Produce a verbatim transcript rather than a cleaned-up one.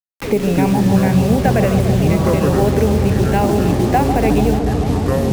Terminamos una minuta para difundir entre nosotros, diputados y diputadas, para que ellos